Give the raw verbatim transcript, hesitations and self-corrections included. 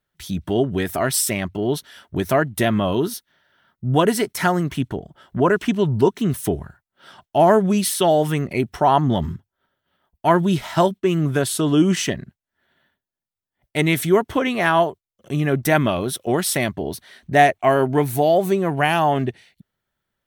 people with our samples, with our demos. What is it telling people? What are people looking for? Are we solving a problem? Are we helping the solution? And if you're putting out, you know, demos or samples that are revolving around